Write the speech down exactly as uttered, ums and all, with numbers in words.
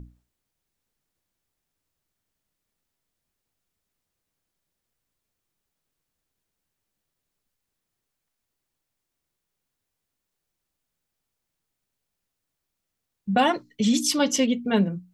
Ben hiç maça gitmedim.